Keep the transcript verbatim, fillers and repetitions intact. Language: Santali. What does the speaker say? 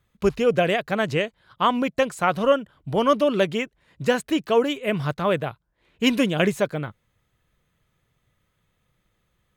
ᱯᱟᱹᱛᱭᱟᱹᱣ ᱫᱟᱲᱮᱭᱟᱜ ᱠᱟᱱᱟ ᱡᱮ ᱟᱢ ᱢᱤᱫᱴᱟᱝ ᱥᱟᱫᱷᱟᱨᱚᱱ ᱵᱚᱱᱚᱫᱚᱞ ᱞᱟᱹᱜᱤᱫ ᱡᱟᱹᱥᱛᱤ ᱠᱟᱹᱣᱰᱤ ᱮᱢ ᱦᱟᱛᱟᱣ ᱮᱫᱟ ᱾ ᱤᱧ ᱫᱩᱧ ᱟᱹᱲᱤᱥ ᱟᱠᱟᱱᱟ ᱾